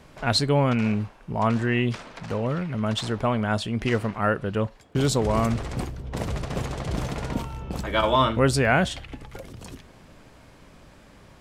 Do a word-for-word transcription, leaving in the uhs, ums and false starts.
Ashley going laundry door. Never mind, she's repelling master. You can peek her from art, Vigil. She's just alone. I got one. Where's the Ash?